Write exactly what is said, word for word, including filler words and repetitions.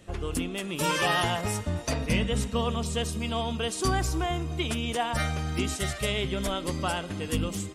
Ni me miras, que desconoces mi nombre, eso es mentira. Dices que yo no hago parte de los